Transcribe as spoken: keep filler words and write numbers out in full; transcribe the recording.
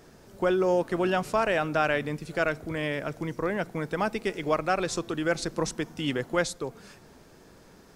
Quello che vogliamo fare è andare a identificare alcune, alcuni problemi, alcune tematiche e guardarle sotto diverse prospettive. Questo